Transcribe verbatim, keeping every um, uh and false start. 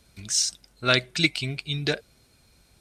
Things like clicking in the